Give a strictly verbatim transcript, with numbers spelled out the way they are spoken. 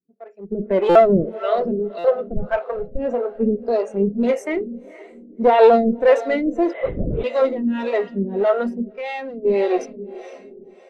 por ejemplo, periodos, ¿no? Vamos a trabajar con ustedes en un proyecto de seis meses. Ya a los tres meses, digo, ya les regaló no sé qué, de